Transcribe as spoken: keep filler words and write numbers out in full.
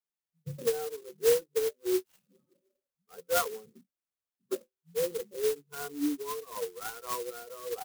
Yeah, it was a good, good week. Like that one. Hey, the same time you want. All right, all right, all right.